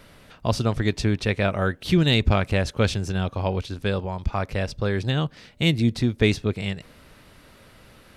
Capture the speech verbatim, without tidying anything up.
Also, don't forget to check out our Q and A podcast, Questions and Alcohol, which is available on podcast players now, and YouTube, Facebook, and